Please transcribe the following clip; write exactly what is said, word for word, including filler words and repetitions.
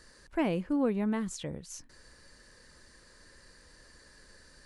Pray, who were your masters?